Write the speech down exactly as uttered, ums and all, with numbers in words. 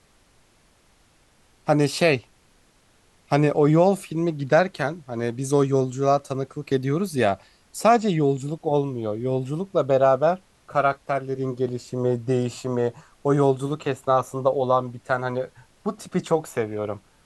Hani şey Hani o yol filmi giderken hani biz o yolculuğa tanıklık ediyoruz ya, sadece yolculuk olmuyor. Yolculukla beraber karakterlerin gelişimi, değişimi, o yolculuk esnasında olan biten, hani bu tipi çok seviyorum.